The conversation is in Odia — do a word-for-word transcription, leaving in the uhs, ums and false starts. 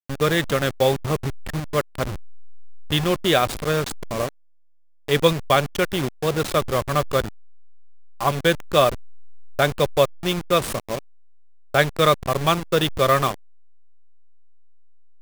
ଦିଗରେ ଜଣେ ବୌଦ୍ଧ ଭିକ୍ଷୁଙ୍କଠାରୁ ତିନୋଟି ଆଶ୍ରୟସ୍ଥଳ ଏବଂ ପାଞ୍ଚଟି ଉପଦେଶ ଗ୍ରହଣ କରି ଆମ୍ବେଦକର ତାଙ୍କ ପତ୍ନୀଙ୍କ ସହ ତାଙ୍କର ଧର୍ମାନ୍ତରୀକରଣ